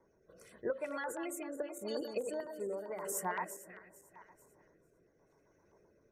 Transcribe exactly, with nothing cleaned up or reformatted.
Lo que más me siento aquí es la flor de azahar.